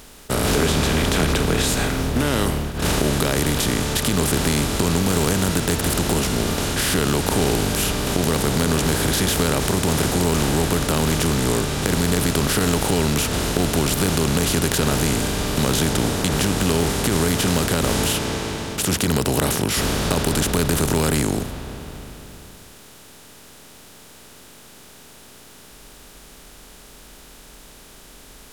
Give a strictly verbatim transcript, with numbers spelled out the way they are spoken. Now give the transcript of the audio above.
There isn't any time to waste then. Ναι. Ο Γκάι Ρίτσι σκηνοθετεί το νούμερο ένα detective του κόσμου, Sherlock Holmes. Ο βραβευμένος με χρυσή σφαίρα πρώτου ανδρικού ρόλου Robert Downey τζούνιορ ερμηνεύει τον Sherlock Holmes όπως δεν τον έχετε ξαναδεί. Μαζί του η Jude Law και Rachel McAdams. Στους κινηματογράφους από τις πέντε Φεβρουαρίου.